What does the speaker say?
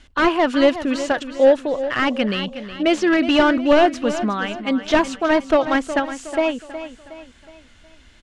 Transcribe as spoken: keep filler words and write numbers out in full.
I have lived through such awful agony. Misery beyond words was mine, and just when I thought myself safe.